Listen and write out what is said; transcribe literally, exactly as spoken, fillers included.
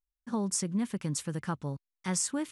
holds significance for the couple, as Swift